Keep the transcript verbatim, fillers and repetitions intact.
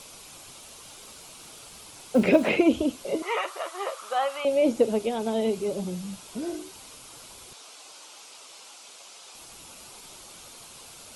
かっこいい。だいぶイメージとかけ離れるけど。